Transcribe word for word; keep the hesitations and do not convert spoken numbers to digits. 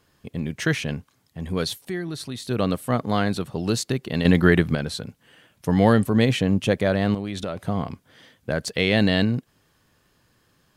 and nutrition, and who has fearlessly stood on the front lines of holistic and integrative medicine. For more information, check out ann louise dot com. That's A N N